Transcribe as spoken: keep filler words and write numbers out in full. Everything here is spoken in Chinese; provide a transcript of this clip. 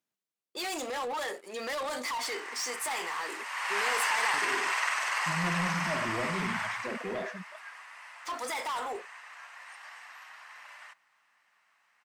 因为你没有问，你没有问他是是在哪里，你没有猜到。那他是在国内还是在国外生活？他不在大陆。